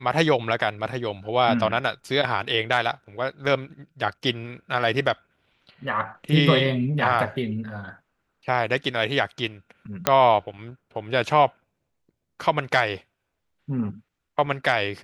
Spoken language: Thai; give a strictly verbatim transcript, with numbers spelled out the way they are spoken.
มัธยมแล้วกันมัธยมเพราะว่าอืมตอนนั้นอ่ะซื้ออาหารเองได้ละผมก็เริ่มอยากกินอะไรที่แบบอยากที่ที่ตัวเองอยากอ่าจะกินอ่าใช่ได้กินอะไรที่อยากกินก็อืมผมผมจะชอบข้าวมันไก่ อืมข้าวมันไก่